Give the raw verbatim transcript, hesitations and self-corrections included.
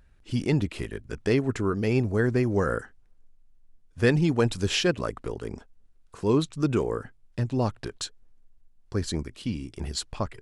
He indicated that they were to remain where they were. Then he went to the shed-like building, closed the door, and locked it, placing the key in his pocket.